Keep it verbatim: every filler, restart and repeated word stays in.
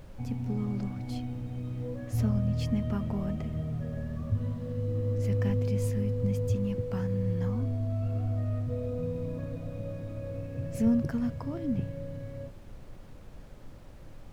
тепло луч солнечной погоды. Закат рисует на стене панно. Звон колокольный